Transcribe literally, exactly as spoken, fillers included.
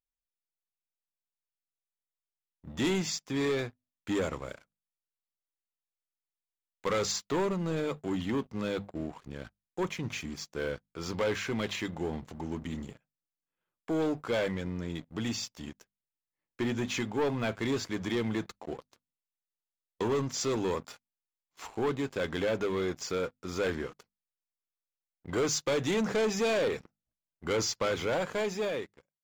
Действие первое. Просторная, уютная кухня, очень чистая, с большим очагом в глубине. Пол каменный, блестит. Перед очагом на кресле дремлет кот. Ланцелот входит, оглядывается, зовет. «Господин хозяин! Госпожа хозяйка!»